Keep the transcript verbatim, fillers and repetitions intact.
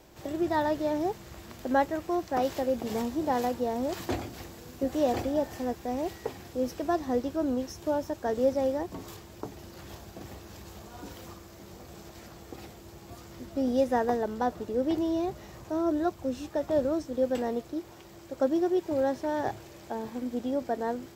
टमाटर भी डाला गया है। टमाटर को फ्राई करे बिना ही डाला गया है क्योंकि ऐसे ही अच्छा लगता है। तो इसके बाद हल्दी को मिक्स थोड़ा सा कर दिया जाएगा। तो ये ज़्यादा लंबा वीडियो भी नहीं है, तो हम लोग कोशिश करते हैं रोज़ वीडियो बनाने की। तो कभी कभी थोड़ा सा हम वीडियो बना